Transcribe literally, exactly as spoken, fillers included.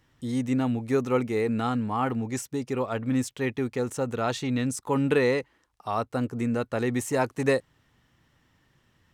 ಈ ದಿನ ಮುಗ್ಯೋದ್ರೊಳ್ಗೆ ನಾನ್ ಮಾಡ್ ಮುಗಿಸ್ಬೇಕಿರೋ ಅಡ್ಮಿನಿಸ್ಟ್ರೇಟಿವ್ ಕೆಲ್ಸದ್ ರಾಶಿ ನೆನ್ಸ್ಕೊಂಡ್ರೇ ಆತಂಕ್ದಿಂದ ತಲೆಬಿಸಿ ಆಗ್ತಿದೆ.